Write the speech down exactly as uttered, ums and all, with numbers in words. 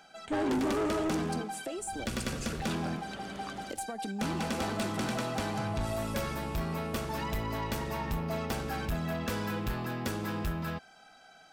To a facelift. It sparked immediate